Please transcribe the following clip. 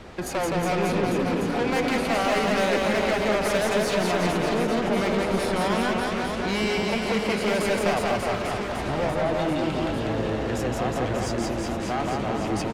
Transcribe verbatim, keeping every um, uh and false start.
Como é que faz, né? Como é que é o processo de chamar de tudo, como é que funciona e como foi que foi essa etapa? Na verdade, essa etapa já se